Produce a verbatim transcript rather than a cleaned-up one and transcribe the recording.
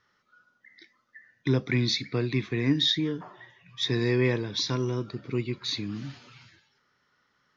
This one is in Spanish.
La principal diferencia se debe a las salas de proyección.